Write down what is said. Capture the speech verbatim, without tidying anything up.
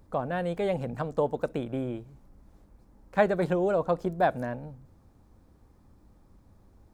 ก่อนหน้านี้ก็ยังเห็นทำตัวปกติดีใครจะไปรู้หรอเขาคิดแบบนั้น